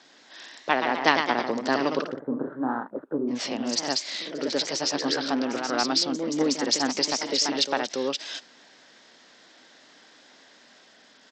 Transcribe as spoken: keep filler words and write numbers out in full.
para datar, para contarlo, porque siempre es una experiencia, ¿no? Estas rutas que estás aconsejando en los programas son muy interesantes, accesibles para todos.